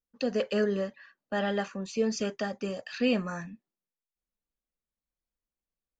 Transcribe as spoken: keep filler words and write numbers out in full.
producto de Euler para la función zeta de Riemann.